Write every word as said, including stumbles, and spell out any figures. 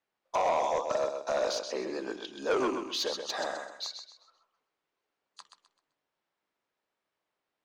all of us a little low sometimes.